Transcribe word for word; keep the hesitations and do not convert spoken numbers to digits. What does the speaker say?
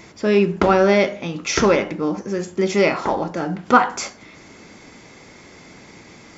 So you boil it and you throw it at people so it's literally like hot water but